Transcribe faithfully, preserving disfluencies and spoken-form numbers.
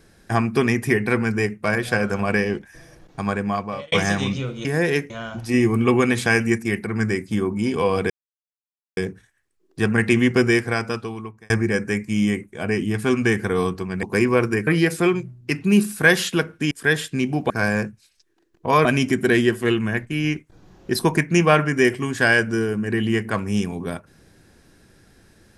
हम तो नहीं थिएटर में देख पाए, शायद हमारे हमारे माँ बाप ऐसे हैं उन, देखी होगी। यह एक, हाँ। जी उन लोगों ने शायद ये थिएटर में देखी होगी। और जब मैं टीवी पे देख रहा था तो वो लोग कह भी रहे थे कि ये, अरे ये फिल्म देख रहे हो, तो मैंने कई बार देखा। ये फिल्म इतनी फ्रेश लगती, फ्रेश नींबू पका है, और पानी की तरह ये फिल्म है कि इसको कितनी बार भी देख लूं शायद मेरे लिए कम ही होगा।